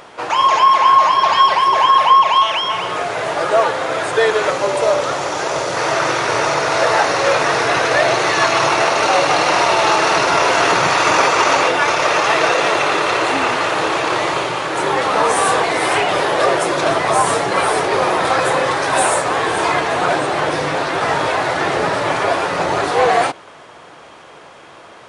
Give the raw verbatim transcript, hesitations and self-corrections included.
I know. You stayed in the hotel.